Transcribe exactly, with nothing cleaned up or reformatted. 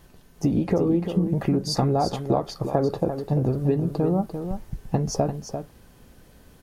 The ecoregion includes some large blocks of habitat in the Vindhya and Sat.